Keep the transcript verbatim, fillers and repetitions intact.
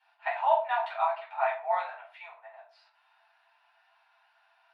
I hope not to occupy more than a few minutes.